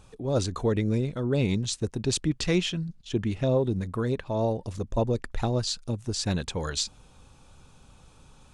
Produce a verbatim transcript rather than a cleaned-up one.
It was accordingly arranged that the disputation should be held in the great hall of the public palace of the senators.